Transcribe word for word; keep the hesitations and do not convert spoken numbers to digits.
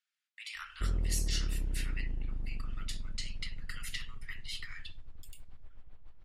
Wie die anderen Wissenschaften verwenden Logik und Mathematik den Begriff der Notwendigkeit.